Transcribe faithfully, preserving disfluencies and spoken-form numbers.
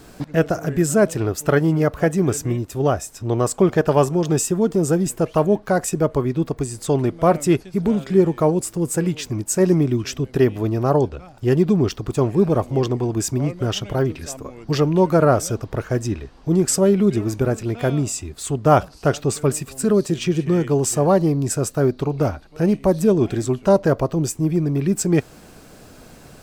Это обязательно, в стране необходимо сменить власть, но насколько это возможно сегодня, зависит от того, как себя поведут оппозиционные партии и будут ли руководствоваться личными целями или учтут требования народа. Я не думаю, что путем выборов можно было бы сменить наше правительство. Уже много раз это проходили. У них свои люди в избирательной комиссии, в судах, так что сфальсифицировать очередное голосование им не составит труда. Они подделают результаты, а потом с невинными лицами